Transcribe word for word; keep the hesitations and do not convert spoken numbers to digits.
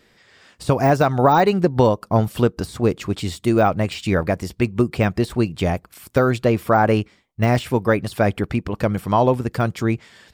So as I'm writing the book on Flip the Switch, which is due out next year, I've got this big boot camp this week, Jack. Thursday, Friday, Nashville Greatness Factory. People are coming from all over the country.